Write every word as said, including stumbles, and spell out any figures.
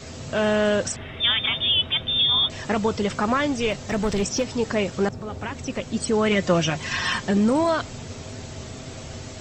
э, работали в команде, работали с техникой, у нас была практика и теория тоже. Но